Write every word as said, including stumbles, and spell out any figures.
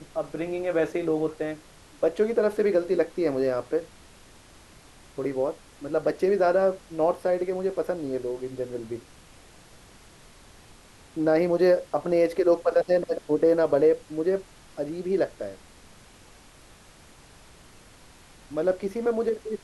Upbringing है वैसे ही लोग होते हैं। बच्चों की तरफ से भी गलती लगती है मुझे यहाँ पे थोड़ी बहुत, मतलब बच्चे भी ज़्यादा नॉर्थ साइड के मुझे पसंद नहीं है लोग इन जनरल भी, ना ही मुझे अपने एज के लोग पसंद है, ना छोटे ना बड़े, मुझे अजीब ही लगता है। मतलब किसी में मुझे